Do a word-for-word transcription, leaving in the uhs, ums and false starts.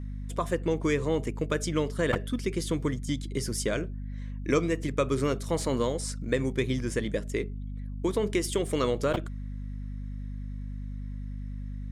parfaitement cohérentes et compatibles entre elles à toutes les questions politiques et sociales. L'homme n'a-t-il pas besoin de transcendance, même au péril de sa liberté? Autant de questions fondamentales